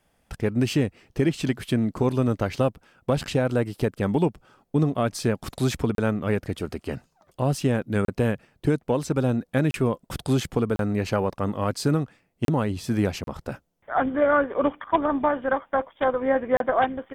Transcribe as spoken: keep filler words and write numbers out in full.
Qerindishi tirikchilik uchun Korlini tashlab, boshqa shaharlarga ketgan bo'lib, uning ochisi qutqizish puli bilan hayot kechirdi ekan. Asiya navbatda to'rt bolasi bilan ana shu qutqizish puli bilan yashayotgan ochisining himoyasida yashamoqda. Anda urug'da qolgan bajroqda kuchada u yerda annasi